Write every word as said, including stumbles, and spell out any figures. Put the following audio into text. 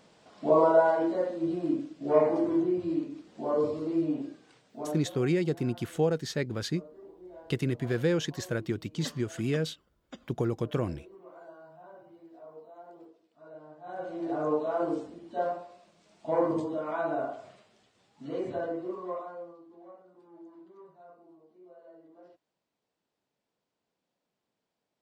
Στην ιστορία για την νικηφόρα της έκβαση και την επιβεβαίωση της στρατιωτικής ιδιοφυΐας του Κολοκοτρώνη.